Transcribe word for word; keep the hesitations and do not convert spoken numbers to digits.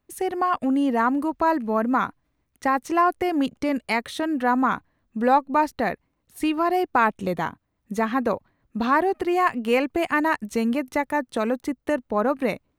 ᱢᱤᱫ ᱥᱮᱨᱢᱟ ᱩᱱᱤ ᱨᱟᱢ ᱜᱳᱯᱟᱞ ᱵᱚᱨᱢᱟ ᱪᱟᱪᱞᱟᱣ ᱛᱮ ᱢᱤᱫᱴᱟᱝ ᱮᱠᱥᱚᱱ ᱰᱨᱟᱢᱟ ᱵᱞᱚᱠᱵᱟᱥᱴᱟᱨ ᱥᱤᱵᱷᱟ ᱨᱮᱭ ᱯᱟᱴᱷ ᱞᱮᱫᱟ, ᱡᱟᱦᱟᱸ ᱫᱚ ᱵᱷᱟᱨᱚᱛ ᱨᱮᱭᱟᱜ ᱜᱮᱞᱯᱮ ᱟᱱᱟᱜ ᱡᱮᱜᱮᱫ ᱡᱟᱠᱟᱛ ᱪᱚᱞᱚᱛᱪᱤᱛᱟᱹᱨ ᱯᱚᱨᱚᱵᱽ ᱨᱮ